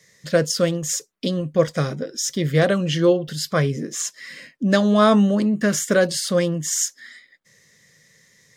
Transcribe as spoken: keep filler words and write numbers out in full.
tradições importadas, que vieram de outros países. Não há muitas tradições